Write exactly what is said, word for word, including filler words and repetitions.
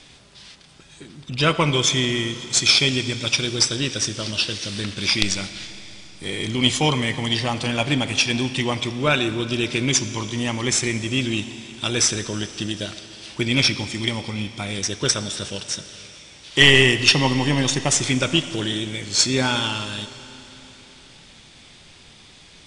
Già quando si, si sceglie di abbracciare questa vita si fa una scelta ben precisa. Eh, l'uniforme, come diceva Antonella prima, che ci rende tutti quanti uguali, vuol dire che noi subordiniamo l'essere individui all'essere collettività. Quindi noi ci configuriamo con il Paese, e questa è la nostra forza. E diciamo che muoviamo i nostri passi fin da piccoli, sia